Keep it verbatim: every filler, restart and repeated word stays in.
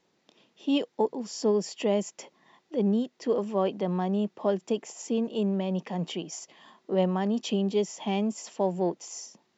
he also stressed the need to avoid the money politics seen in many countries where money changes hands for votes